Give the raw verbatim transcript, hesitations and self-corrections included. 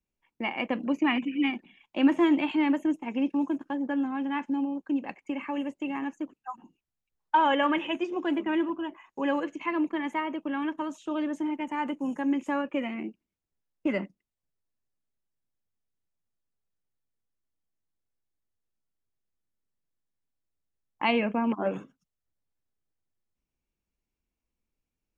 لا طب بصي معلش احنا إيه مثلا، احنا بس مستعجلين فممكن تخلصي ده النهارده، انا عارفه ان هو ممكن يبقى كتير، حاولي بس تيجي على نفسك. اه لو ما لحقتيش ممكن تكملي بكره، ولو وقفتي في حاجه ممكن اساعدك، ولو انا خلصت شغلي بس انا هاجي اساعدك ونكمل سوا كده يعني. كده. ايوه فاهمه قصدي.